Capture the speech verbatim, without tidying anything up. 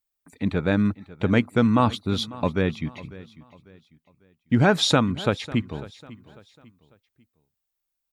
into them to make them masters of their duty. You have some such people.